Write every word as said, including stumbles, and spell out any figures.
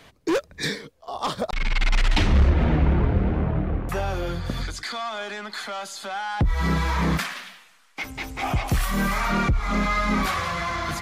It's caught in the crossfire.